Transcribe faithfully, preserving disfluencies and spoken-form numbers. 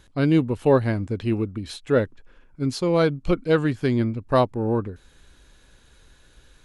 I knew beforehand that he would be strict, and so I'd put everything into proper order.